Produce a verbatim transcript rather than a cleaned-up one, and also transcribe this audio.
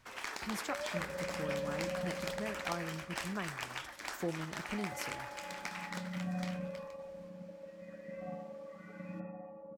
Construction of the Causeway connected Merrick Island with the mainland, forming a peninsula.